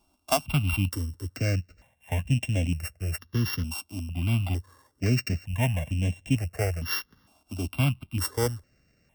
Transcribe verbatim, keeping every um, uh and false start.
After the weekend, the camp for internally displaced persons in Bulengo, west of Goma in Kivu province. The camp is home